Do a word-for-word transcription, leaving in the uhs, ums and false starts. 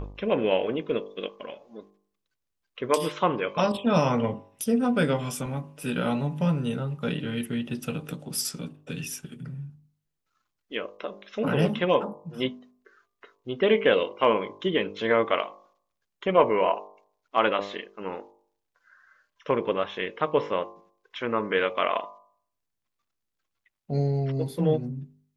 ケバブはお肉のことだから、もうケバブサンドやかあ、ら。じゃあ、あの、ケバブが挟まってるあのパンになんかいろいろ入れたらタコスだったりするね。いや、た、そもあそもれケバブに似てるけど、多分起源違うから。ケバブはあれだし、あの、トルコだし、タコスは中南米だから、そおー、もそもそうなの。